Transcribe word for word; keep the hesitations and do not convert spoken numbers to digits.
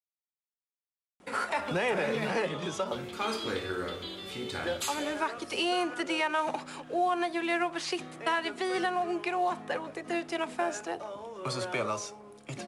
Nej, nej, nej, det är sant. Cosplay her a few times. Ja, men hur vackert är inte det när, åh, när Julia Roberts sitter där i bilen och hon gråter och tittar ut genom fönstret. Och så spelas It